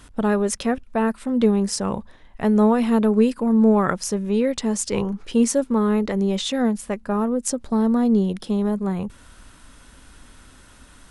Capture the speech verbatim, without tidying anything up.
but I was kept back from doing so, and though I had a week or more of severe testing, peace of mind and the assurance that God would supply my need came at length.